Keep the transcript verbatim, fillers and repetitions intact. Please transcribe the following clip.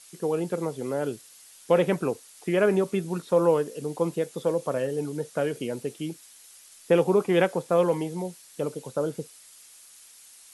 que vuelo internacional. Por ejemplo, si hubiera venido Pitbull solo, en un concierto solo para él, en un estadio gigante aquí, te lo juro que hubiera costado lo mismo que a lo que costaba el festival.